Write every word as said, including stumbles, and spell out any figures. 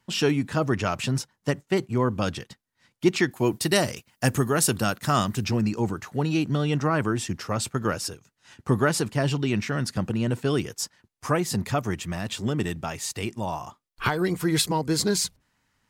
We'll show you coverage options that fit your budget. Get your quote today at Progressive dot com to join the over twenty-eight million drivers who trust Progressive. Progressive Casualty Insurance Company and Affiliates. Price and coverage match limited by state law. Hiring for your small business?